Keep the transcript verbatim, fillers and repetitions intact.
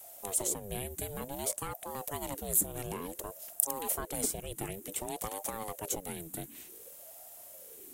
Lo stesso ambiente, ma non è scalpolo a prendere la posizione dell'altro, è una foto inserita, rimpicciolita all'interno della precedente.